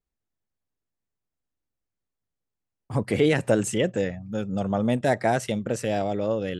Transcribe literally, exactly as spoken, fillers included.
Ok, hasta el siete. Normalmente acá siempre se ha evaluado del